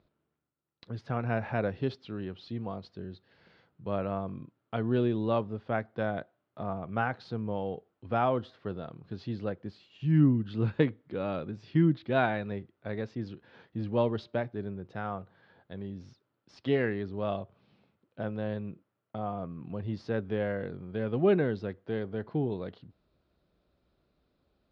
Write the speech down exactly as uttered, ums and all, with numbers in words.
this town had had a history of sea monsters, but um, I really love the fact that uh, Maximo vouched for them because he's like this huge, like uh, this huge guy, and they, I guess he's he's well respected in the town, and he's scary as well. And then um, when he said they're they're the winners, like they're they're cool, like he